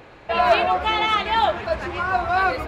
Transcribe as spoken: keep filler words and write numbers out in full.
Tiro, caralho! Tá de mal, mano!